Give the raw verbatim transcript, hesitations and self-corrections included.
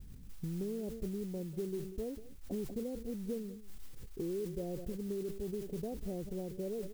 मैं अपनी मंजिल ऊपर कुशला पुज्जङ। ए बैठक मेरे भविख दा फैसला करग।